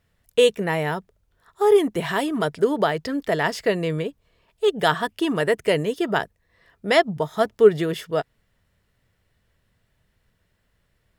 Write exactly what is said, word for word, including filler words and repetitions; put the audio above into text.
ایک نایاب اور انتہائی مطلوب آئٹم تلاش کرنے میں ایک گاہک کی مدد کرنے کے بعد میں بہت پرجوش ہوا۔